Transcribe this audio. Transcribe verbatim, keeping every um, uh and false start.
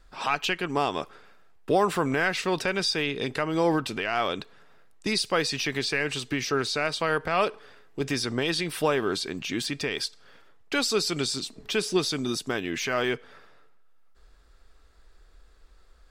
Hot Chicken Mama. Born from Nashville, Tennessee, and coming over to the island. These spicy chicken sandwiches be sure to satisfy your palate with these amazing flavors and juicy taste. Just listen to this, just listen to this menu, shall you?